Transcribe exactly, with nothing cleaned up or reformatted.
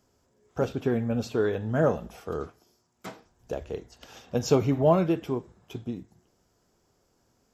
Presbyterian minister in Maryland for decades. And so he wanted it to, to be